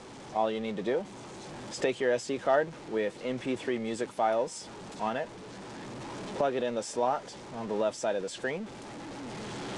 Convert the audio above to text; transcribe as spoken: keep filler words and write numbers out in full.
All you need to do is take your S D card with M P three music files on it, plug it in the slot on the left side of the screen,